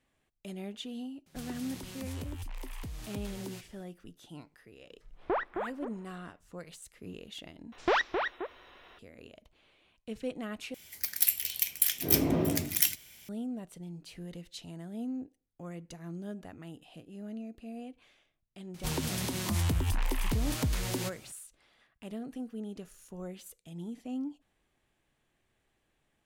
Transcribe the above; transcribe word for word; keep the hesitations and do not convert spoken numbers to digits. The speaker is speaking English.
energy around the period, and we feel like we can't create. I would not force creation, period. If it naturally, that's an intuitive channeling or a download that might hit you on your period, and definitely don't force. I don't think we need to force anything.